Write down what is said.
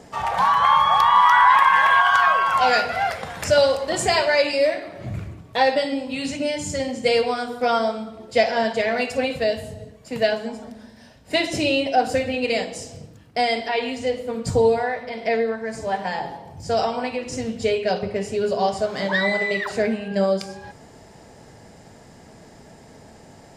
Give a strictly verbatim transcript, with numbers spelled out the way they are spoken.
Okay, so this hat right here, I've been using it since day one from uh, January twenty-fifth, two thousand fifteen of Soy Ingredients. And I used it from tour and every rehearsal I had. So I want to give it to Jacob because he was awesome and I want to make sure he knows